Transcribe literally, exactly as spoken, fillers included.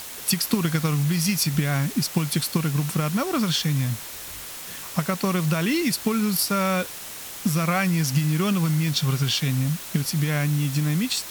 текстуры, которые вблизи тебя, используют текстуры, грубо говоря, одного разрешения, а которые вдали используются заранее сгенеренного меньшего разрешения. И у тебя не динамически